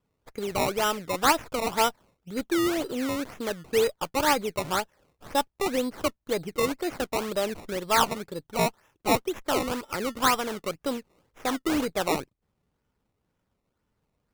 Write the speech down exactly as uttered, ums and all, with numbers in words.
क्रीडायां गवास्करः द्वितीये इन्निंग्स् मध्ये अपराजितः सप्तविंशत्यधिकैकशतं रन्स् निर्वाहं कृत्वा पाकिस्तानम् अनुधावनं कर्तुं सम्पीडितवान्।